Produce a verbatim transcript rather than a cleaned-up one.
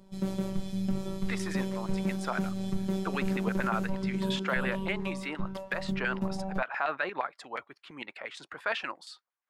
This is Influencing Insider, the weekly webinar that interviews Australia and New Zealand's best journalists about how they like to work with communications professionals.